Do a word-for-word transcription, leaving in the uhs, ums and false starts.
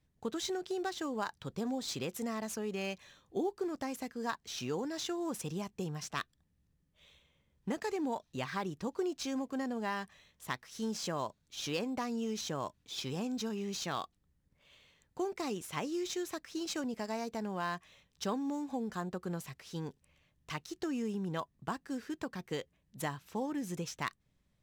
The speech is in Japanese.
今年の金馬賞はとても熾烈な争いで、多くの大作が主要な賞を競り合っていました。中でもやはり特に注目なのが作品賞、主演男優賞、主演女優賞。今回最優秀作品賞に輝いたのはチョン・モンホン監督の作品、滝という意味の幕府と書くザ・フォールズでした。